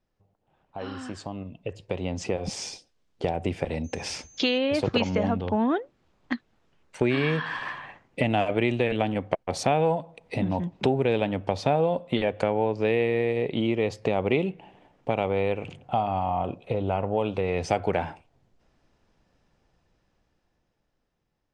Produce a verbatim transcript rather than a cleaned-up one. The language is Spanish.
Ahí sí son experiencias ya diferentes. ¿Qué? Es otro ¿Fuiste a mundo. Japón? Fui en abril del año pasado, en Ujú. octubre del año pasado y acabo de ir este abril para ver ah, el árbol de Sakura.